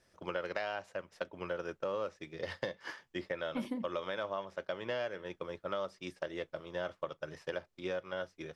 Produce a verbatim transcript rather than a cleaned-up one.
acumular grasa, empecé a acumular de todo, así que dije, no, no, por lo menos vamos a caminar. El médico me dijo, no, sí, salí a caminar, fortalecé las piernas y después